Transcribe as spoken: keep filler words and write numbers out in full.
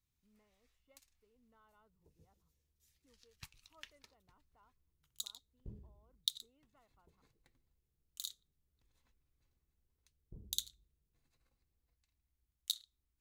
میں شیف سے ناراض ہو گیا تھا کیونکہ ہوٹل کا ناشتہ باسی اور بے ذائقہ تھا۔